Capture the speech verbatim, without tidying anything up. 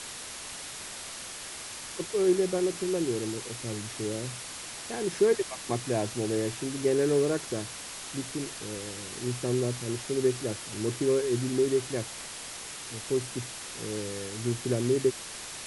Öyle ben hatırlamıyorum o, o tarz bir şey ya. Yani şöyle bakmak lazım olaya. Şimdi genel olarak da bütün e, insanlar hani şunu bekler. Motive edilmeyi bekler. E, pozitif e, dürtülenmeyi bekler.